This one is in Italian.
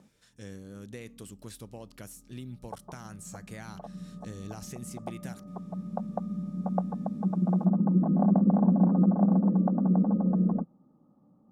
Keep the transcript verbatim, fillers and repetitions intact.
eh, detto su questo podcast l'importanza che ha eh, la sensibilità.